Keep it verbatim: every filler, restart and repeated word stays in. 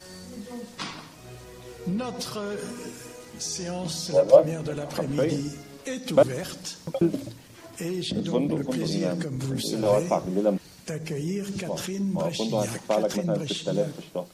Notre séance, la première de l'après-midi, est ouverte et j'ai donc le plaisir, comme vous le savez, d'accueillir Catherine Bréchignac. Catherine Bréchignac